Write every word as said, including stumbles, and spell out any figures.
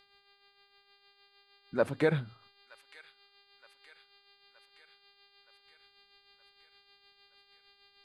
لا فاكرها.